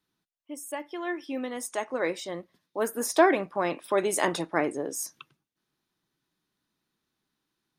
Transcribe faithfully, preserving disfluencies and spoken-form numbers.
His secular humanist declaration was the starting point for these enterprises.